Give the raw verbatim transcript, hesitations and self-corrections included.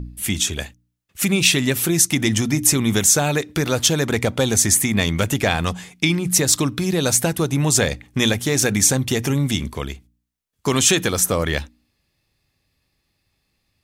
Difficile. Finisce gli affreschi del Giudizio Universale per la celebre Cappella Sistina in Vaticano e inizia a scolpire la statua di Mosè nella chiesa di San Pietro in Vincoli. Conoscete la storia?